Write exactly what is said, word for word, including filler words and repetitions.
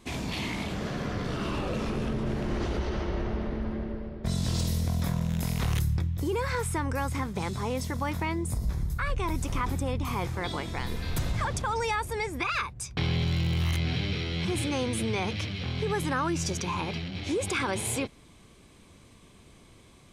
You know how some girls have vampires for boyfriends? I got a decapitated head for a boyfriend. How totally awesome is that? His name's Nick. He wasn't always just a head. He used to have a super